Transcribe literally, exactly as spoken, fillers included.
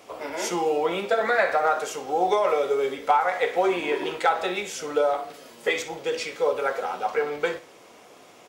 mm-hmm. su internet, andate su Google dove vi pare e poi linkateli sul Facebook del Circolo della Grada. Apriamo un bel